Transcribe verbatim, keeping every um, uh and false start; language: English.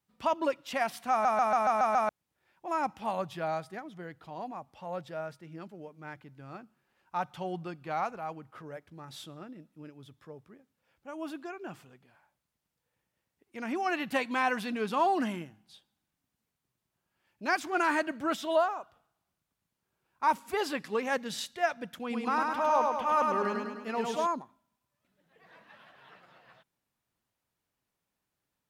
public chastisement. Well, I apologized. I was very calm. I apologized to him for what Mac had done. I told the guy that I would correct my son when it was appropriate. But I wasn't good enough for the guy. You know, he wanted to take matters into his own hands. And that's when I had to bristle up. I physically had to step between, between my, my toddler and, and Osama.